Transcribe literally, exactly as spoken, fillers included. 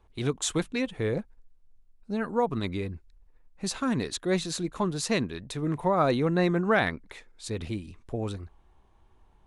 He looked swiftly at her, then at Robin again. "His Highness graciously condescended to inquire your name and rank," said he, pausing.